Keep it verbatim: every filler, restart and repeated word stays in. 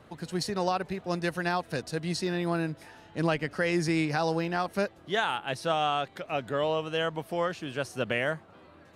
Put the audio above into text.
Because we've seen a lot of people in different outfits. Have you seen anyone in, in like a crazy Halloween outfit? Yeah, I saw a girl over there before. She was dressed as a bear.